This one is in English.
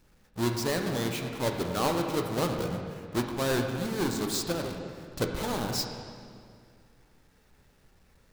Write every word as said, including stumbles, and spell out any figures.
The examination, called the Knowledge of London, required years of study. To pass,